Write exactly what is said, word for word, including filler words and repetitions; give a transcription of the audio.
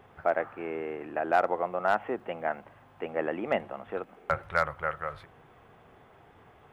para que la larva cuando nace tengan, tenga el alimento, ¿no es cierto? Claro, claro, claro, sí.